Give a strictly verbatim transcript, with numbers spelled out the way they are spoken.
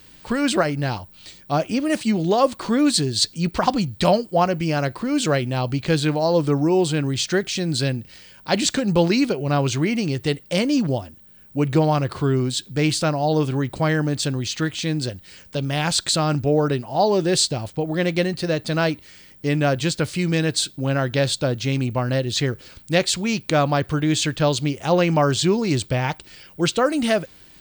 cruise right now. Uh, even if you love cruises, you probably don't want to be on a cruise right now because of all of the rules and restrictions. And I just couldn't believe it when I was reading it that anyone would go on a cruise based on all of the requirements and restrictions and the masks on board and all of this stuff. But we're going to get into that tonight in uh, just a few minutes when our guest, uh, Jamie Barnett, is here. Next week, uh, my producer tells me L A Marzulli is back. We're starting to have